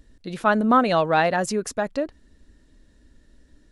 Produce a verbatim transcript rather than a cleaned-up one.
Did you find the money all right, as you expected?